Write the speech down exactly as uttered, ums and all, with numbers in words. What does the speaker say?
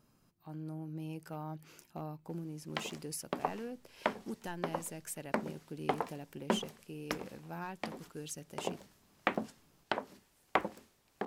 annó még a, a kommunizmus időszaka előtt. Utána ezek szerep nélküli településekké váltak a körzetesi